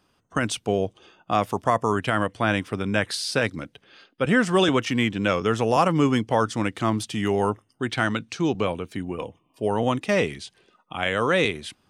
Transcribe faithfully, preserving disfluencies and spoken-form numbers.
principle uh, for proper retirement planning for the next segment. But here's really what you need to know. There's a lot of moving parts when it comes to your retirement tool belt, if you will. four oh one Ks, I R As,